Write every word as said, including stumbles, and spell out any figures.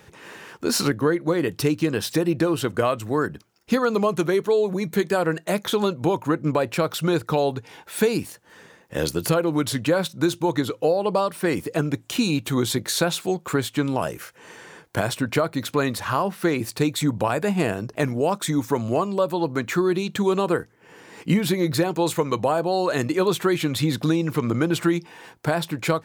This is a great way to take in a steady dose of God's Word. Here in the month of April, we've picked out an excellent book written by Chuck Smith called Faith. As the title would suggest, this book is all about faith and the key to a successful Christian life. Pastor Chuck explains how faith takes you by the hand and walks you from one level of maturity to another. Using examples from the Bible and illustrations he's gleaned from the ministry, Pastor Chuck